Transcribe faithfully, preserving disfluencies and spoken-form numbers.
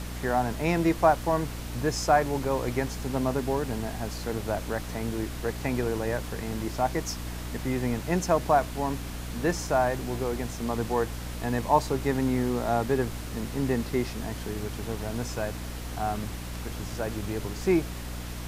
If you're on an A M D platform, this side will go against the motherboard, and that has sort of that rectangular, rectangular layout for A M D sockets. If you're using an Intel platform, this side will go against the motherboard, and they've also given you a bit of an indentation, actually, which is over on this side, um, which is the side you'll be able to see.